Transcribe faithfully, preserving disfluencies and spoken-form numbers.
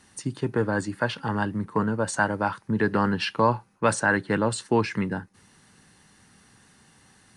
کسی که به وظیفش عمل میکنه و سر وقت میره دانشگاه و سر کلاس فحش میدن.